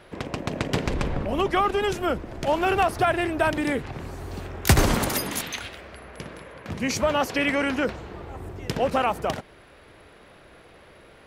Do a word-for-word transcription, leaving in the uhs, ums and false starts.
Onu gördünüz mü? Onların askerlerinden biri. Düşman askeri görüldü. O tarafta.